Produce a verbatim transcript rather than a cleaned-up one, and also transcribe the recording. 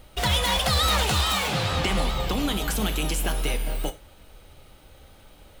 でもどんなにクソな現実だって